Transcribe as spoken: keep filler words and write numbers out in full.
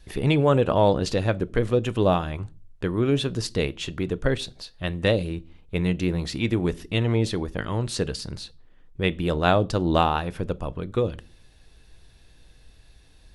If anyone at all is to have the privilege of lying, the rulers of the state should be the persons, and they, in their dealings either with enemies or with their own citizens, may be allowed to lie for the public good.